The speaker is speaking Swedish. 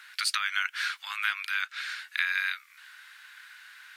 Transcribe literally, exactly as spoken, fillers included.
Steiner, och han nämnde eh,